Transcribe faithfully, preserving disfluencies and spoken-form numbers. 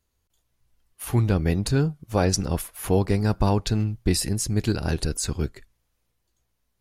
Fundamente weisen auf Vorgängerbauten bis ins Mittelalter zurück.